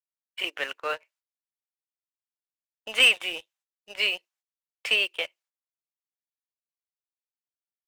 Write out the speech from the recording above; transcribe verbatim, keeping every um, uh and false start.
जी, बिल्कुल। जी, जी। जी, ठीक है।